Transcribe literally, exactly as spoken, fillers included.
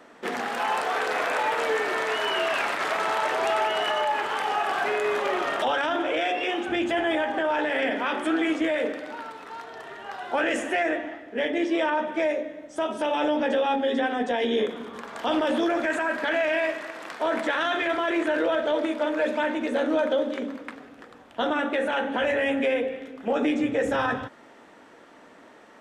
और हम एक इंच पीछे नहीं हटने वाले हैं, आप सुन लीजिए। और इससे रेड्डी जी आपके सब सवालों का जवाब मिल जाना चाहिए। हम मजदूरों के साथ खड़े हैं और जहां भी हमारी जरूरत होगी, कांग्रेस पार्टी की जरूरत होगी, हम आपके साथ खड़े रहेंगे, मोदी जी के साथ।